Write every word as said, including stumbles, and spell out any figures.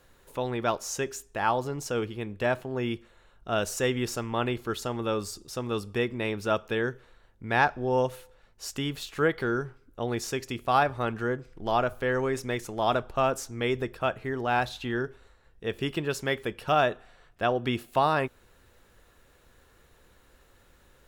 for only about six thousand, so he can definitely uh, save you some money for some of those some of those big names up there. Matt Wolff, Steve Stricker, only sixty-five hundred. A lot of fairways, makes a lot of putts, made the cut here last year. If he can just make the cut, that will be fine.